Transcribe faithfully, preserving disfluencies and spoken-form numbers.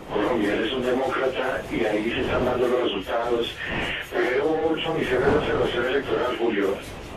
Colombia es un demócrata y ahí se están dando los resultados. Pero son mis severas observación electoral, Julio.